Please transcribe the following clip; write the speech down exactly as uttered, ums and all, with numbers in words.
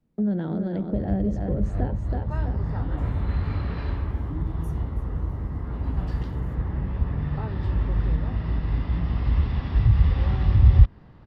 No, no, non è quella la risposta.